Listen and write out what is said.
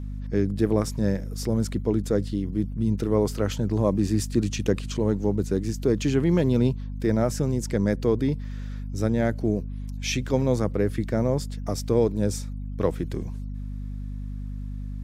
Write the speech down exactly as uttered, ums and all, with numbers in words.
kde vlastne slovenskí policajti by, by im trvalo strašne dlho, aby zistili, či taký človek vôbec existuje. Čiže vymenili tie násilnícke metódy za nejakú šikovnosť a prefíkanosť a z toho dnes profitujú.